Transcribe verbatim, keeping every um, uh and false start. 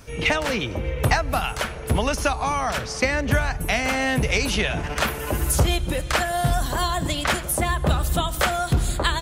Kelly, Eva, Melissa R, Sandra, and Asia. Typical Hollywood type of